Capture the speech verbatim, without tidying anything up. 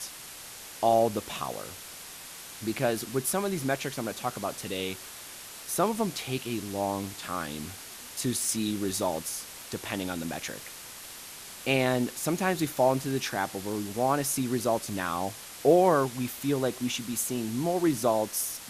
all the power. Because with some of these metrics I'm going to talk about today, some of them take a long time to see results depending on the metric. And sometimes we fall into the trap where we want to see results now, or we feel like we should be seeing more results